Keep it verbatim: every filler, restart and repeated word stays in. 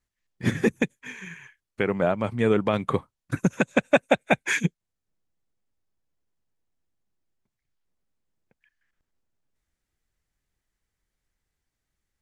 Pero me da más miedo el banco.